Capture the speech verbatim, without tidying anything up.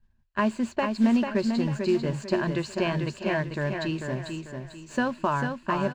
I suspect many Christians do this to understand the character of Jesus. So far, I have